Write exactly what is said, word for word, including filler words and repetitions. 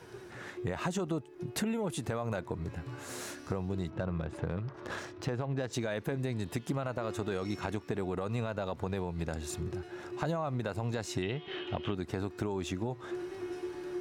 예, 하셔도 틀림없이 대박 날 겁니다. 그런 분이 있다는 말씀. 재성자 씨가 에프엠 댕진 듣기만 하다가 저도 여기 가족 되려고 러닝하다가 보내봅니다 하셨습니다. 환영합니다, 성자 씨. 앞으로도 계속 들어오시고